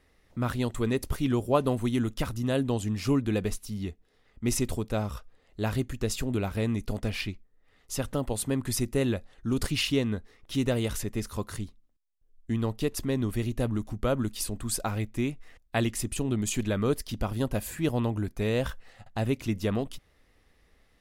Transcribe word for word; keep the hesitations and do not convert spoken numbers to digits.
Marie-Antoinette prie le roi d'envoyer le cardinal dans une geôle de la Bastille. Mais c'est trop tard, la réputation de la reine est entachée. Certains pensent même que c'est elle, l'Autrichienne, qui est derrière cette escroquerie. Une enquête mène aux véritables coupables qui sont tous arrêtés, à l'exception de Monsieur de la Motte qui parvient à fuir en Angleterre avec les diamants qui...